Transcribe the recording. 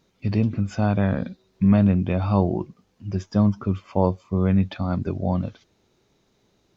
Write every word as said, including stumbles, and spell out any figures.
He didn't consider mending the hole; the stones could fall through any time they wanted.